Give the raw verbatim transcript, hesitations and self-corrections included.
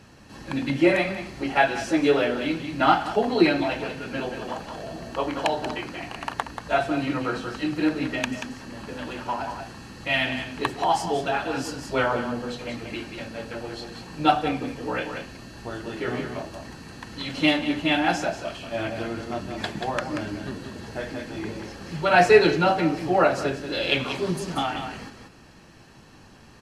In the beginning, we had a singularity, not totally unlike the middle black hole, but we called it the Big Bang. That's when the universe was infinitely dense, infinitely hot. And it's possible that was where our universe came to be, and that there was nothing before it. Where did the come from? You can't, you can't ask that question. Yeah, there was nothing before it, then technically... When I say there's nothing before it, I said it includes time.